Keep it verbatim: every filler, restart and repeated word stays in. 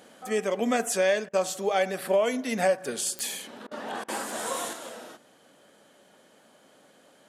wiederum erzählt, dass du eine Freundin hättest.